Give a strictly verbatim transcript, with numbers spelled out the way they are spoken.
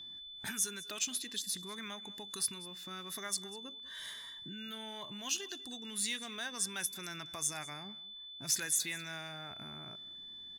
За неточностите ще си говорим малко по-късно в, в разговорът, но може ли да прогнозираме разместване на пазара вследствие на